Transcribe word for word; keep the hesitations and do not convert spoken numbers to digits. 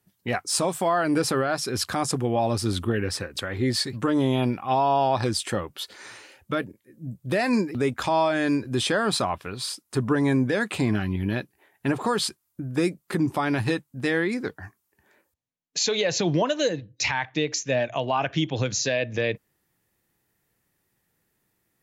Yeah, so far in this arrest is Constable Wallace's greatest hits, right? He's bringing in all his tropes. But then they call in the sheriff's office to bring in their canine unit. And of course, they couldn't find a hit there either. So, yeah, so one of the tactics that a lot of people have said that